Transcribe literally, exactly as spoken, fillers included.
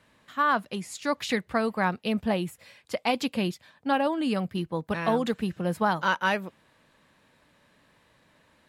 have a structured programme in place to educate not only young people but um, older people as well. I, I've